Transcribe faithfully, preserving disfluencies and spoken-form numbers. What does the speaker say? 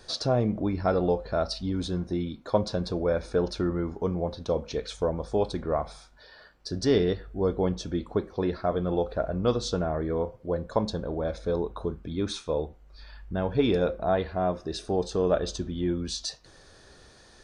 Last time we had a look at using the content aware fill to remove unwanted objects from a photograph. Today we're going to be quickly having a look at another scenario when content aware fill could be useful. Now here I have this photo that is to be used